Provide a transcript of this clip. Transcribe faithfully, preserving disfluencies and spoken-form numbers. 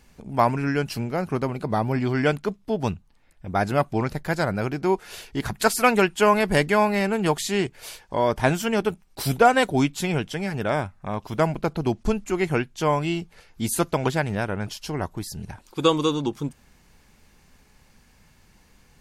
마무리 훈련 중간 그러다 보니까 마무리 훈련 끝부분 마지막 부분을 택하지 않았나. 그래도 이 갑작스러운 결정의 배경에는 역시 어, 단순히 어떤 구단의 고위층의 결정이 아니라 어, 구단보다 더 높은 쪽의 결정이 있었던 것이 아니냐라는 추측을 낳고 있습니다. 구단보다도 높은